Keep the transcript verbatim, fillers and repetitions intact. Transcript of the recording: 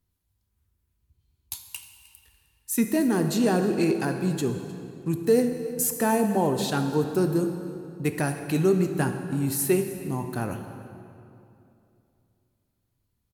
Site na G R A Abidjan rute Sky Mall Sangotedo dịka kilomita ise na ọkara.